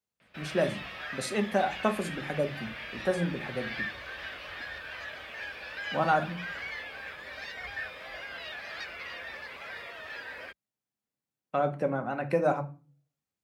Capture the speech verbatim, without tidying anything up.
مش لازم، بس انت احتفظ بالحاجات دي، التزم بالحاجات دي. وانا طيب تمام، انا كده